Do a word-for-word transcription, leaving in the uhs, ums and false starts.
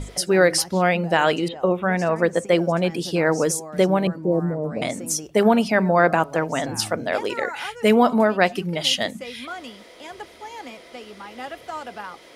So we were exploring values over and over that they wanted to hear was they want to hear more wins. They want to hear more about their wins from their leader. They want more recognition. Save money and the planet that you might not have thought about.